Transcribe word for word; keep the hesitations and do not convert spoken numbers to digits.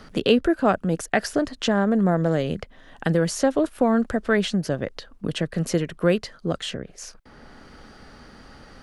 The apricot makes excellent jam and marmalade, and there are several foreign preparations of it, which are considered great luxuries.